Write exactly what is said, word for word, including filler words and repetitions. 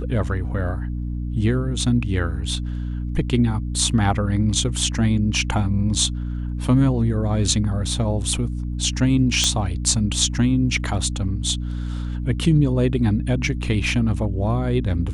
everywhere, years and years, picking up smatterings of strange tongues, familiarizing ourselves with strange sights and strange customs, accumulating an education of a wide and